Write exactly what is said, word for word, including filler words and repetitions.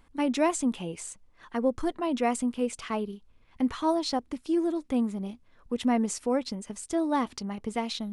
My dressing case. I will put my dressing case tidy, and polish up the few little things in it which my misfortunes have still left in my possession.